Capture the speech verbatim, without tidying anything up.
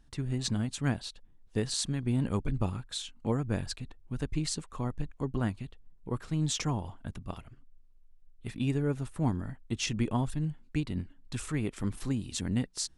to his night's rest. This may be an open box or a basket with a piece of carpet or blanket or clean straw at the bottom. If either of the former, it should be often beaten to free it from fleas or nits.